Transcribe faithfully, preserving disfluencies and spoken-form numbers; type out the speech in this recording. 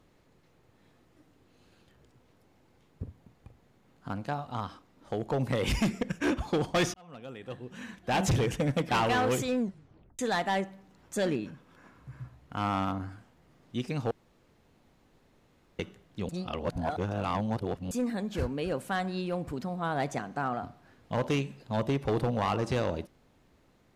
行交啊，好恭喜，好開心能夠嚟到第一次嚟聽喺教會。高興是來到這裡啊，已經好用啊，我同佢係鬧我同已經很久沒有翻譯用普通話來講到了。我啲我啲普通話咧，即係為